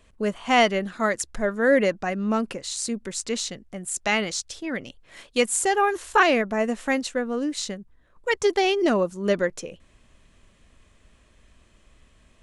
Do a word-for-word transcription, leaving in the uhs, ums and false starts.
with head and hearts perverted by monkish superstition and Spanish tyranny, yet set on fire by the French Revolution. What did they know of liberty?